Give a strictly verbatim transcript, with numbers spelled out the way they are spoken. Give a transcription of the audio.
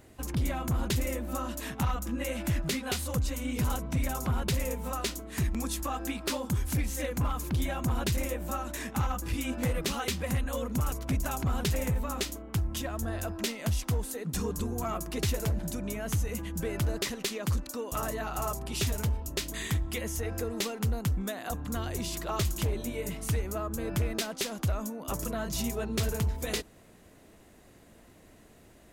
किया महादेवा आपने बिना सोचे ही हाथ दिया महादेवा, मुझ पापी को फिर से माफ किया महादेवा, आप ही मेरे भाई बहन और माता पिता महादेवा। क्या मैं अपने अश्कों से धो दूं आपके चरण, दुनिया से बेदखल किया खुद को आया आपकी शरण, कैसे करूं वर्णन मैं अपना इश्क आपके लिए, सेवा में देना चाहता हूं अपना जीवन मरण।